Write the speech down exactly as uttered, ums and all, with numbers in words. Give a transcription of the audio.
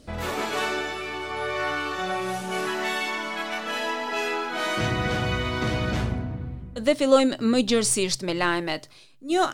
Dhe fillojmë më gjërësisht me lajmet. Një